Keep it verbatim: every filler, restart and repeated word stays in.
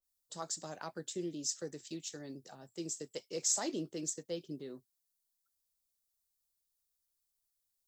talks about opportunities for the future and uh, things that, the, exciting things that they can do.